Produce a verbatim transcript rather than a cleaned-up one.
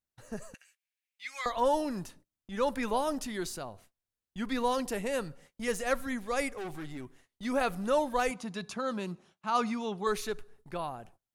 You are owned. You don't belong to yourself. You belong to him. He has every right over you. You have no right to determine how you will worship God.